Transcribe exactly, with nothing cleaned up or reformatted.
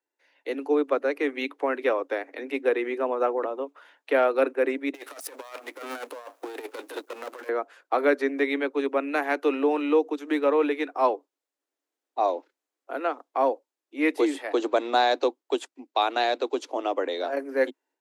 इनको भी पता है कि वीक पॉइंट क्या होता है, इनकी गरीबी का मजाक उड़ा दो। क्या अगर गरीबी रेखा से बाहर निकलना है तो आपको ये रेखा दर करना पड़ेगा। अगर जिंदगी में कुछ बनना है तो लोन लो, कुछ भी करो, लेकिन आओ आओ है ना, आओ। ये चीज कुछ है, कुछ बनना है तो कुछ पाना है तो कुछ खोना पड़ेगा। एग्जैक्ट